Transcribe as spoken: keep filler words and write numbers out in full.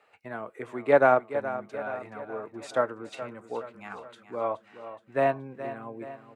You know, if we get up and, uh, you know, we're, we start a routine of working out, well, then, you know, we